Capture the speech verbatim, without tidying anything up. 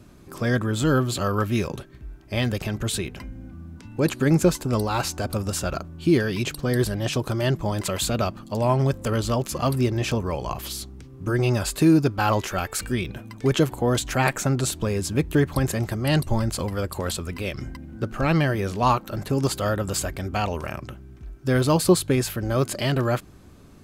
Declared reserves are revealed, and they can proceed. Which brings us to the last step of the setup. Here, each player's initial command points are set up along with the results of the initial roll-offs, bringing us to the battle track screen, which of course tracks and displays victory points and command points over the course of the game. The primary is locked until the start of the second battle round. There is also space for notes and a ref